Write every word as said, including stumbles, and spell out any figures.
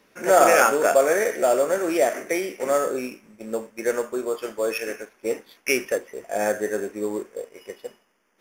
না মানে লালনের ওই একটাই ওনার ওই বিরানব্বই বছর বয়সের একটা স্কেচ স্কেচ আছে যেটা জ্যোতিবাবু এঁকেছেন